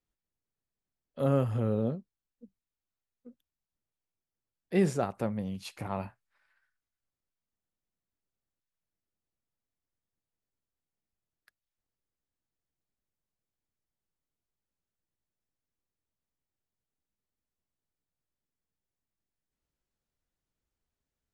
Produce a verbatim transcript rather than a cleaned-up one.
Aham. Exatamente, cara.